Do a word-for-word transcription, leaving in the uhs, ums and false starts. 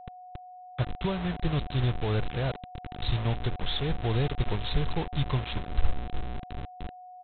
Actualmente no tiene poder real, sino que posee poder de consejo y consulta.